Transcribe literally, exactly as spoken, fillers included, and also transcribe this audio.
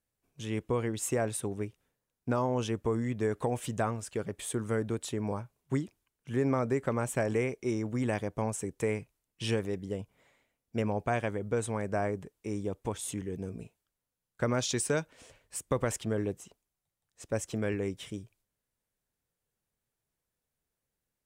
J'ai pas réussi à le sauver. Non, j'ai pas eu de confidence qui aurait pu soulever un doute chez moi. Oui, je lui ai demandé comment ça allait et oui, la réponse était « je vais bien ». Mais mon père avait besoin d'aide et il a pas su le nommer. Comment je sais ça? C'est pas parce qu'il me l'a dit. C'est parce qu'il me l'a écrit.